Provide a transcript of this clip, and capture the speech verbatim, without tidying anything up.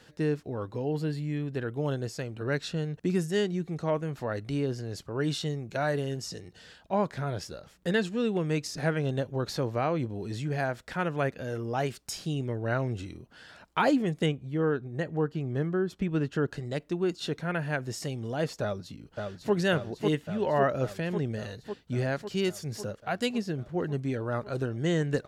or goals as you that are going in the same direction, because then you can call them for ideas and inspiration, guidance, and all kind of stuff. And that's really what makes having a network so valuable, is you have kind of like a life team around you. I even think your networking members, people that you're connected with, should kind of have the same lifestyle as you. For example, if you are a family man, you have kids and stuff, I think it's important to be around other men that